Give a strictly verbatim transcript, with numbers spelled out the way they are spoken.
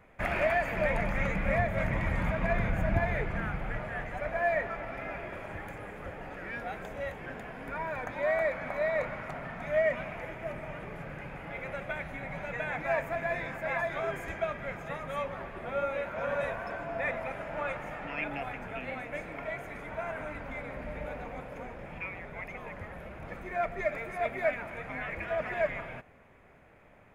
Up here, up here, up here.